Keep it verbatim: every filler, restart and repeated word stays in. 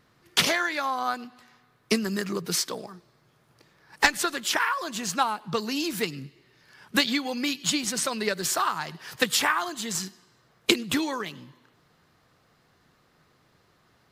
carry on in the middle of the storm. And so the challenge is not believing that you will meet Jesus on the other side. The challenge is enduring